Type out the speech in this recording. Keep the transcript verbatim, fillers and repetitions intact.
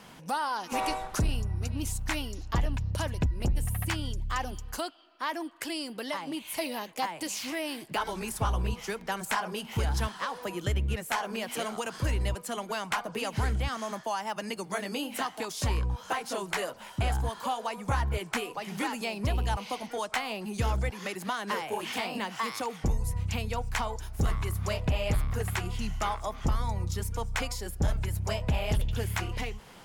Ride, make it cream, make me scream. Out in public, make a scene. I don't cook, I don't clean, but let Aye. me tell you, I got Aye. this ring. Gobble me, swallow me, drip down inside of me. Quick yeah. jump out for you, let it get inside of me. I tell them where to put it, never tell them where I'm about to be. I run down on them before I have a nigga running me. Talk your shit, bite your lip. Ask for a call while you ride that dick. While you really ain't never got him fucking for a thing. He already made his mind up before he came. Now get your boots, hang your coat for this wet ass pussy. He bought a phone just for pictures of this wet ass pussy. Hey,